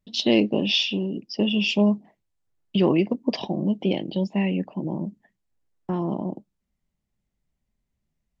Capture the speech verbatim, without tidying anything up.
这个是就是说有一个不同的点就在于可能。呃